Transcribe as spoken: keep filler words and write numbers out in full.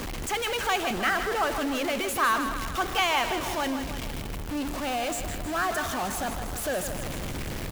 ฉันยังไม่เคยเห็นหน้าผู้โดยคนนี้เลยด้วยซ้ำเพราะแกเป็นคนรีเควสว่าจะขอเสิร์ช